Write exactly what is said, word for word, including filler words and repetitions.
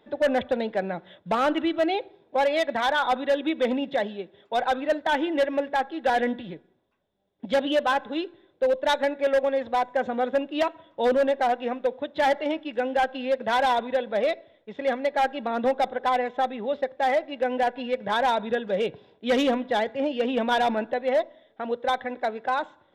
तो को नष्ट नहीं करना, बांध भी बने और एक धारा अविरल भी बहनी चाहिए, और अविरलता ही निर्मलता की गारंटी है। जब ये बात हुई तो उत्तराखंड के लोगों ने इस बात का समर्थन किया और उन्होंने कहा कि हम तो खुद चाहते हैं कि गंगा की एक धारा अविरल बहे, इसलिए हमने कहा कि बांधों का प्रकार ऐसा भी हो सकता है कि गंगा की एक धारा अविरल बहे, यही हम चाहते हैं, यही हमारा मंतव्य है। हम उत्तराखंड का विकास